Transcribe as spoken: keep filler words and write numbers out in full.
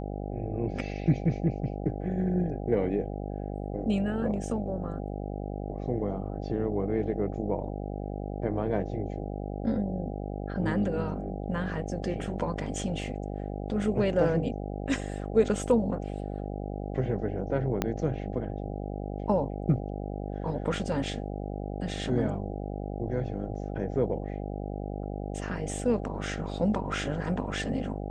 嗯，了解。你呢？你送过吗？我送过呀。其实我对这个珠宝还蛮感兴趣的。嗯，很难得啊，男孩子对珠宝感兴趣，都是为了你，为了送吗？不是不是，但是我对钻石不感兴趣。哦，哦，不是钻石，那是什么？对呀，我比较喜欢彩色宝石。彩色宝石、红宝石、蓝宝石那种。